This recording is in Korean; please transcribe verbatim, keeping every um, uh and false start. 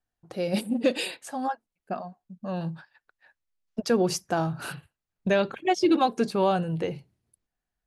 대 성악가 어 어. 진짜 멋있다. 내가 클래식 음악도 좋아하는데.